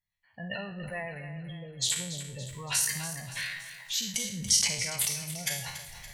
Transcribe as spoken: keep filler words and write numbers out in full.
An overbearing, middle-aged woman with a brusque manner. She didn't take after her mother.